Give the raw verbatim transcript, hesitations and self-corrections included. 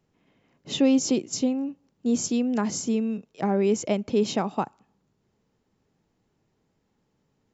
Shui Tit Sing Nissim Nassim Adis and Tay Seow Huah